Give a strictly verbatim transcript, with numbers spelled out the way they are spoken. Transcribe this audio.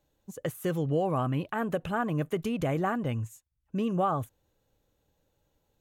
a Civil War army and the planning of the D-Day landings. Meanwhile,